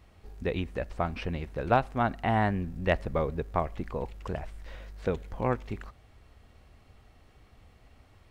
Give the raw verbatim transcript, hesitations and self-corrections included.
the if that function is the last one, and that's about the particle class. So particle